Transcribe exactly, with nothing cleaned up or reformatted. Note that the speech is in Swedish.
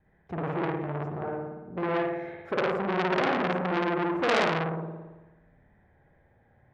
kan man säga det för oss som är